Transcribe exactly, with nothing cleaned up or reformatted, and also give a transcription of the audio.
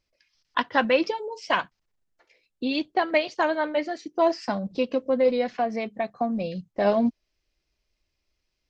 acabei de almoçar e também estava na mesma situação. O que que eu poderia fazer para comer? Então,